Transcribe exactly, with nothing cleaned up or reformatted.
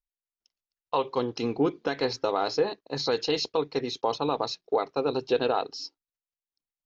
El contingut d'aquesta base es regeix pel que disposa la base quarta de les generals.